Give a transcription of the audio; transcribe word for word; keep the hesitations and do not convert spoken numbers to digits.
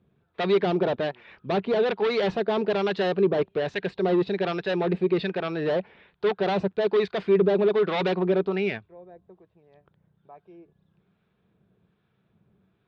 तब ये काम कराता है। बाकी अगर कोई ऐसा काम कराना चाहे अपनी बाइक पे, ऐसे कस्टमाइजेशन कराना चाहे, मॉडिफिकेशन कराना चाहे तो करा सकता है। कोई इसका फीडबैक मतलब कोई ड्रॉबैक वगैरह तो नहीं है? ड्रॉबैक तो कुछ नहीं है। बाकी